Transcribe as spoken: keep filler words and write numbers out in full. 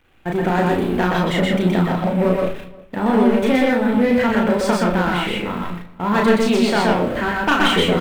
巴蒂巴蒂大好兄弟的红卫。然后有一天呢，因为他们都上了大学嘛，然后他就介绍了他大学的